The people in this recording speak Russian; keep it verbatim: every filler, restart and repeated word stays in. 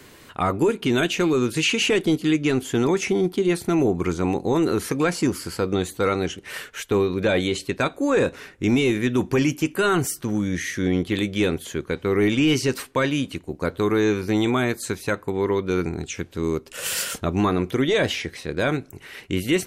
А Горький начал защищать интеллигенцию, но очень интересным образом. Он согласился, с одной стороны, что да, есть и такое, имея в виду политиканствующую интеллигенцию, которая лезет в политику, которая занимается всякого рода, значит, вот, обманом трудящихся, да. И здесь